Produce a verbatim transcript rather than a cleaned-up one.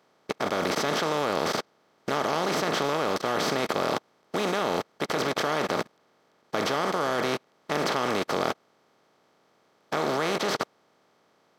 about essential oils. Not all essential oils are snake oil. We know because we tried them. By John Berardi and Tom Nicola. Outrageous